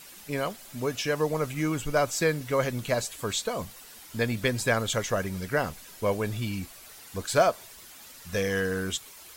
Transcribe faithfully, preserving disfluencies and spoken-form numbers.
you know, whichever one of you is without sin, go ahead and cast the first stone. And then he bends down and starts writing in the ground. Well, when he looks up, there's